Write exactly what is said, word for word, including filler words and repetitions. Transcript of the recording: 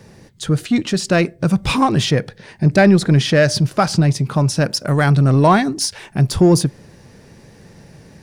to a future state of a partnership. And Daniel's going to share some fascinating concepts around an alliance and tours of